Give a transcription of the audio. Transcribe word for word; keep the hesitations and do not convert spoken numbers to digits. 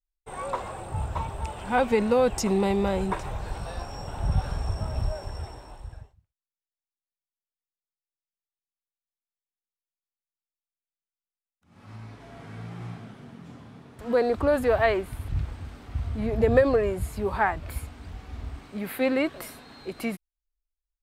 I have a lot in my mind. When you close your eyes, you, the memories you had, you feel it, it is